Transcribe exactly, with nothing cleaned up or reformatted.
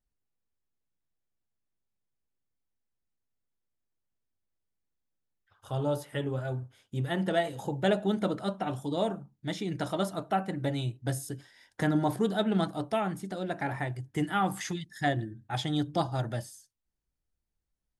خلاص حلو قوي. يبقى انت بقى خد بالك وانت بتقطع الخضار، ماشي، انت خلاص قطعت البانيه، بس كان المفروض قبل ما تقطعه، نسيت اقول لك على حاجه، تنقعه في شويه خل عشان يتطهر بس.